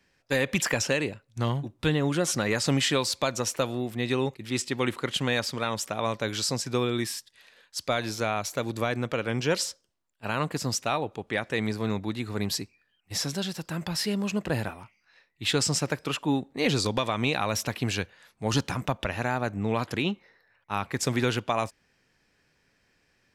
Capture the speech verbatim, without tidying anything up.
To je epická séria. No. Úplne úžasná. Ja som išiel spať za stavu v nedeľu, keď vy ste boli v krčme, ja som ráno vstával, takže som si dovolil ísť spať za stavu dva jedna pre Rangers. A ráno, keď som stál, po piatej mi zvonil budík, hovorím si, mne sa zdá, že tá Tampa si aj možno prehrala. Išiel som sa tak trošku, nie že s obavami, ale s takým, že môže Tampa prehrávať nula tri. A keď som videl, že Palác